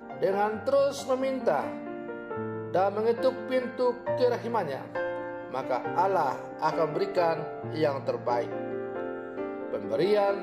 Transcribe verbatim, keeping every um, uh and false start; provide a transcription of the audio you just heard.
dengan terus meminta dan mengetuk pintu kerahimannya, maka Allah akan berikan yang terbaik. Pemberian